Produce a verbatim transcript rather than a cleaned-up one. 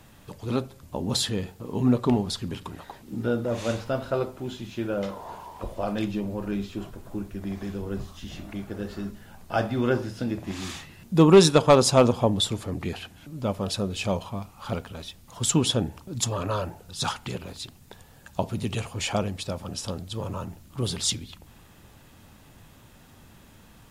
قدرت او وسه ومنکم او وسه بالکل نکوم د افغانستان خلک پوسی چې د افغاني جمهور رئیس اوس په کور کې دی د ورځ چې شي کې کده چې عادي ورځ څنګه تیږي د ورځ د خاله سره د خوا مصروف هم ډیر د افغانستان د شاوخه خلک راځي خصوصا ځوانان زخ ډیر راځي او په دې ډیر خوشاله یم چې د افغانستان ځوانان روزل شي